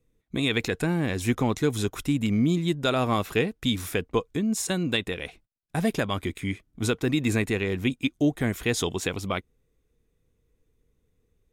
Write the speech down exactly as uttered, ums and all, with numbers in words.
Mais avec le temps, à ce compte-là vous a coûté des milliers de dollars en frais, puis vous ne faites pas une scène d'intérêt. Avec la Banque Q, vous obtenez des intérêts élevés et aucun frais sur vos services bancaires.